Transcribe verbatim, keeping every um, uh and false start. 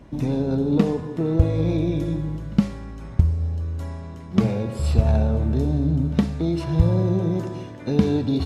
Hello plane, red sounding is heard a